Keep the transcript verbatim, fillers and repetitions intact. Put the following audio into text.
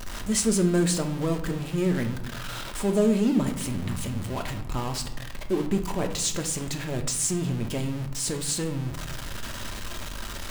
This was a most unwelcome hearing, for though he might think nothing of what had passed, it would be quite distressing to her to see him again so soon.